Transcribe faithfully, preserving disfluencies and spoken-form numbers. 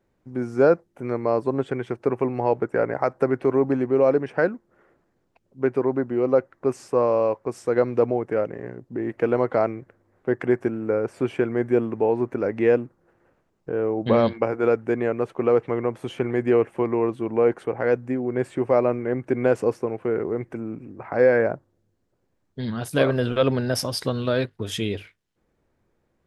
بالذات انا ما اظنش اني شفت له فيلم هابط يعني. حتى بيت الروبي اللي بيقولوا عليه مش حلو، بيت الروبي بيقول لك قصة قصة جامدة موت يعني. بيكلمك عن فكرة السوشيال ميديا اللي بوظت الأجيال، آه، وبقى امم. مبهدلة الدنيا. الناس كلها بقت مجنونة بالسوشيال ميديا والفولورز واللايكس والحاجات دي، ونسيوا فعلا قيمة الناس أصلا وف- وقيمة الحياة يعني. أمم، هتلاقي ف- بالنسبة لهم الناس أصلا لايك وشير.